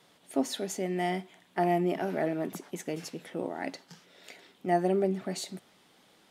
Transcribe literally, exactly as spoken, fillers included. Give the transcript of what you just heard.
phosphorus in there, and then the other element is going to be chloride. Now the number in the question